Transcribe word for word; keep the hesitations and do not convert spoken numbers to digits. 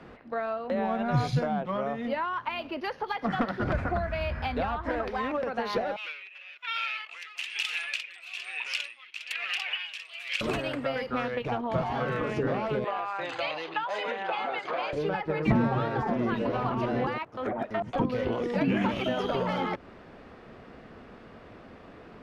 bro. Yeah, what happened, trash, buddy? Y'all, hey, just to let you know, this is recorded, and y'all have a whack for that. Cheating, bitch. Can't take the whole time. You guys were in your phone the whole time. You fucking whack. Are you fucking stupid?